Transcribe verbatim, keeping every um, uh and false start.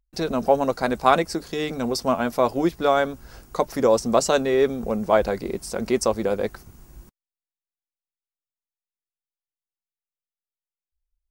Dann braucht man noch keine Panik zu kriegen, dann muss man einfach ruhig bleiben, Kopf wieder aus dem Wasser nehmen und weiter geht's. Dann geht's auch wieder weg.